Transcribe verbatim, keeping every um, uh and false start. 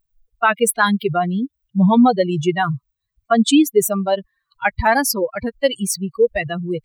پاکستان کے بانی محمد علی جناح پچیس دسمبر اٹھارہ سو اٹھہتر عیسوی کو پیدا ہوئے